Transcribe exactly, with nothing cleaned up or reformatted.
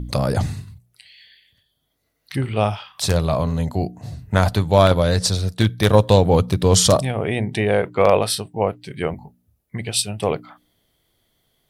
ja kyllä. Siellä on niin kuin nähty vaiva ja itse asiassa Tytti Roto voitti tuossa. Joo, India Gaalassa voitti jonkun, mikä se nyt olikaan?